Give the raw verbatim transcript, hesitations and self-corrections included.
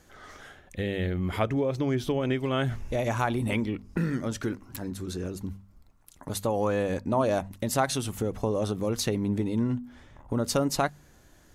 Øh, har du også nogle historier, Nikolaj? Ja, jeg har lige en enkelt. Undskyld, jeg har lige en tusse i halsen. Der står, øh, når ja, en taxachauffør prøvede også at voldtage min veninde. Hun har taget en tak.